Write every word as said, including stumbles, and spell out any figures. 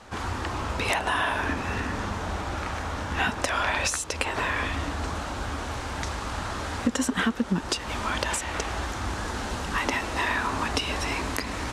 be alone, outdoors together. It doesn't happen much anymore, does it? I don't know. What do you think?